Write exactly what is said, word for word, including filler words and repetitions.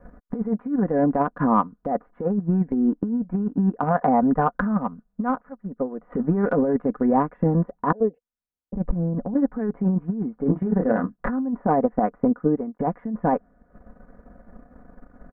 Visit Juvederm dot com. That's J U V E D E R M dot com. Not for people with severe allergic reactions, allergies, pain, or the proteins used in Juvederm. Common side effects include injection site